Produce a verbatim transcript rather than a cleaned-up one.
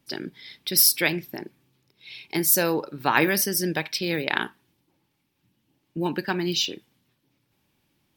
system to strengthen. And so viruses and bacteria won't become an issue.